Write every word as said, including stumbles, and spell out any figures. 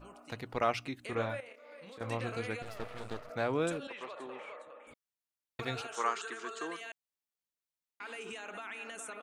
takie porażki, które cię może też w jakimś stopniu dotknęły, po prostu największe porażki w życiu.